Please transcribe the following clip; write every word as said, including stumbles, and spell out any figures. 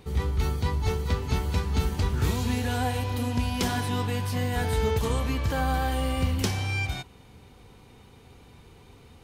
রবি রায় তুমি আজও বেঁচে আছো কবিতায়।